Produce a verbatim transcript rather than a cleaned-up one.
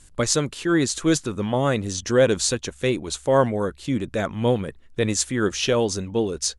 By some curious twist of the mind, his dread of such a fate was far more acute at that moment than his fear of shells and bullets.